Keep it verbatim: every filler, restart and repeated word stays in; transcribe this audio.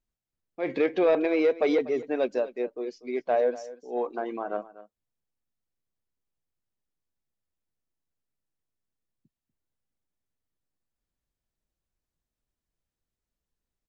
भाई ड्रिफ्ट मारने में ये पहिया घिसने लग जाते हैं तो इसलिए टायर्स को नहीं मारा।